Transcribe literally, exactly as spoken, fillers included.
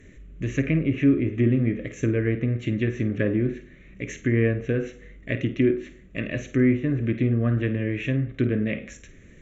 The second issue is dealing with accelerating changes in values, experiences, attitudes, and aspirations between one generation to the next.